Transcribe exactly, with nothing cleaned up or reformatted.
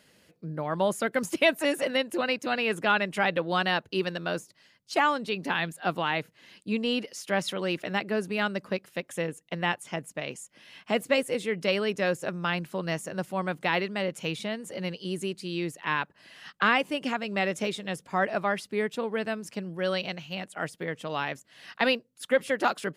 normal circumstances. And then twenty twenty has gone and tried to one up even the most challenging times of life. You need stress relief, and that goes beyond the quick fixes, and that's Headspace. Headspace is your daily dose of mindfulness in the form of guided meditations in an easy-to-use app. I think having meditation as part of our spiritual rhythms can really enhance our spiritual lives. I mean, Scripture talks